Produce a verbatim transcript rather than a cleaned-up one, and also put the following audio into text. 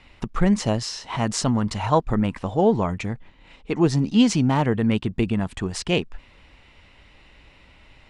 The princess had someone to help her make the hole larger. It was an easy matter to make it big enough to escape.